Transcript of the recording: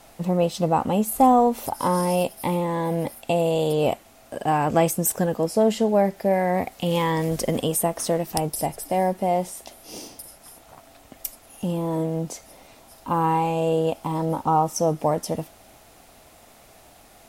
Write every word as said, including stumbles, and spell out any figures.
information about myself. I am a uh, licensed clinical social worker and an A S E C certified sex therapist. And I am also a board certified